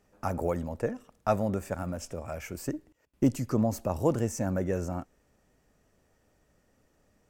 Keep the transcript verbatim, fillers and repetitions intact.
agroalimentaire avant de faire un master à H E C et tu commences par redresser un magasin